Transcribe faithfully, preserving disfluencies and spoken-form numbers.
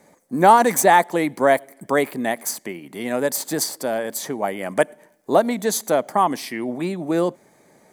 Not exactly break, breakneck speed. You know, that's just, uh, it's who I am. But let me just uh, promise you, we will